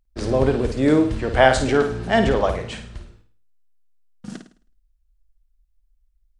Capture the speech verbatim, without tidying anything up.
is loaded with you, your passenger, and your luggage.